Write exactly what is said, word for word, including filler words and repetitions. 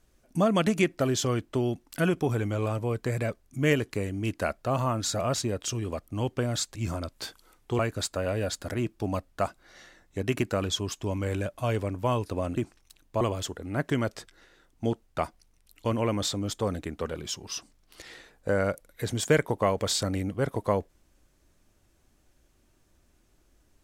Maailma digitalisoituu. Älypuhelimellaan voi tehdä melkein mitä tahansa. Asiat sujuvat nopeasti, ihanat paikasta ja ajasta riippumatta. Ja digitaalisuus tuo meille aivan valtavan tulevaisuuden näkymät, mutta on olemassa myös toinenkin todellisuus. Esimerkiksi verkkokaupassa, niin verkkokauppa